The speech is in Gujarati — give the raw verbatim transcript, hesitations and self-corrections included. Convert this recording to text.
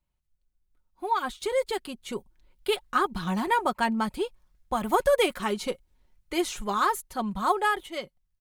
હું આશ્ચર્યચકિત છું કે આ ભાડાના મકાનમાંથી પર્વતો દેખાય છે. તે શ્વાસ થંભાવનાર છે!